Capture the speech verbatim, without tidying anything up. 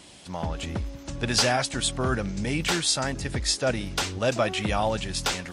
Cosmology. The disaster spurred a major scientific study led by geologist Andrew